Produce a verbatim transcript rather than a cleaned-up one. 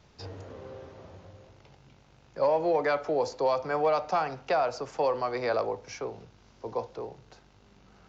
Jag vågar påstå att med våra tankar så formar vi hela vår person, på gott och ont.